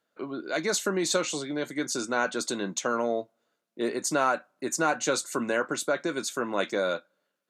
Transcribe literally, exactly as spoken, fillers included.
I guess for me, social significance is not just an internal. It's not. It's not just from their perspective. It's from like a